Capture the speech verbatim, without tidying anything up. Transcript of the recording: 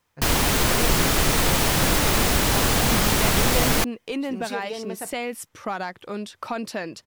In den Bereichen Sales, Product und Content.